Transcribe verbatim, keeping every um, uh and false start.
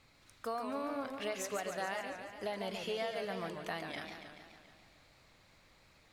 ¿Cómo resguardar la energía de la montaña?